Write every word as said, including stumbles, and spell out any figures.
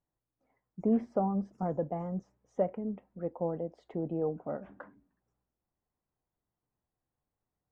These songs are the band's second recorded studio work.